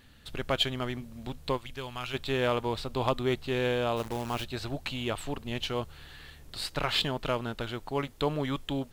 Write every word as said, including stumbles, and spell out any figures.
s prepáčením, a vy buď to video mažete, alebo sa dohadujete, alebo mažete zvuky a furt niečo. To je strašne otravné, takže kvôli tomu YouTube